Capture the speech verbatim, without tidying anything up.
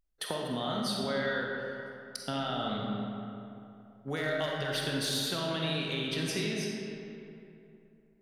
twelve months where um, where oh, there's been so many agencies